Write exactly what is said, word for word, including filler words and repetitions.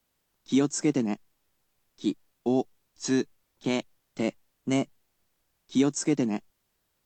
気をつけてね。き、お、つ、け、て、ね。気をつけてね。